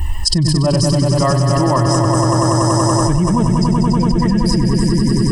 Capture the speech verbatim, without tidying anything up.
to let us through the garden doors, but he wouldn't.